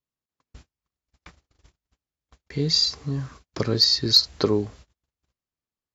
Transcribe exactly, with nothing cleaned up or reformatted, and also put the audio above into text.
песня про сестру